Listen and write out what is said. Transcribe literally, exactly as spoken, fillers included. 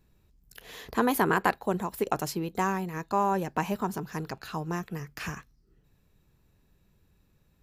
ถ้าไม่สามารถตัดคนท็อกซิกออกจากชีวิตได้นะก็อย่าไปให้ความสำคัญกับเขามากนักค่ะ